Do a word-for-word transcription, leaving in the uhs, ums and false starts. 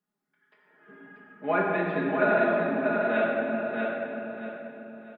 Well, I've mentioned, well, I've mentioned uh, that, that